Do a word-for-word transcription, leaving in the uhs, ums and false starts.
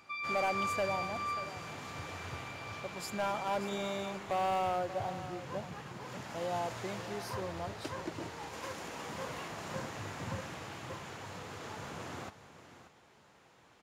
Maraming salamat. Tapos na ang aming pagdaan dito. Kaya thank you so much.